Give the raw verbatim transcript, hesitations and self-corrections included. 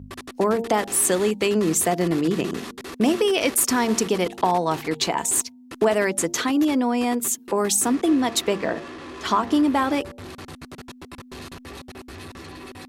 Or that silly thing you said in a meeting. Maybe it's time to get it all off your chest. Whether it's a tiny annoyance or something much bigger, talking about it